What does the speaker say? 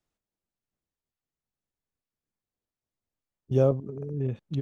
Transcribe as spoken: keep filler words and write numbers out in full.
Ya, e,